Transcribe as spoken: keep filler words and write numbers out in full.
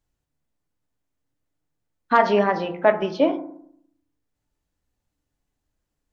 हाँ जी हाँ जी, कर दीजिए।